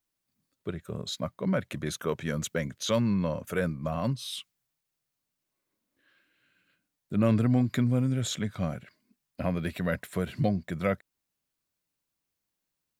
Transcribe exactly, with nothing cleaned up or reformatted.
For ikke å snakke om erkebiskop Jøns Bengtsson og frendene hans. Den andre munken var en røslig kar. Hadde det ikke vært for munkedrakt